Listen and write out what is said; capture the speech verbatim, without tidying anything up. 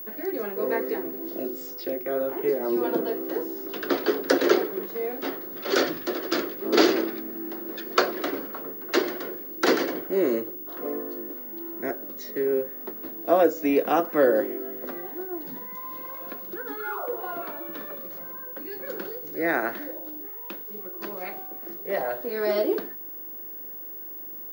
Up here, or do you want to go back down? Let's check out up right, here. Do you want to lift this? Welcome chair. Hmm. Not too... Oh, it's the upper. Yeah. Super cool, right? Yeah. You ready?